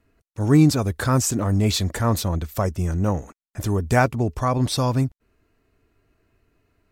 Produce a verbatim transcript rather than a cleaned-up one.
Marines are the constant our nation counts on to fight the unknown. And through adaptable problem solving,